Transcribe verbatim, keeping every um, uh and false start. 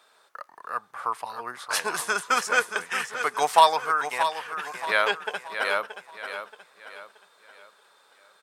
her followers. Exactly. But go follow her. Go again. follow her. Again. Yep. Yep. Yep. Yep.